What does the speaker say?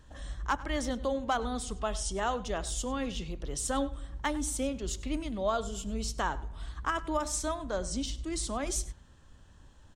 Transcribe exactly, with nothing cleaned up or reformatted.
apresentou um balanço parcial de ações de repressão a incêndios criminosos no estado. A atuação das instituições